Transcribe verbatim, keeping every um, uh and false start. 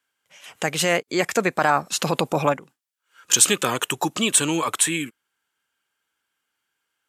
Takže jak to vypadá z tohoto pohledu? Přesně tak, tu kupní cenu akcí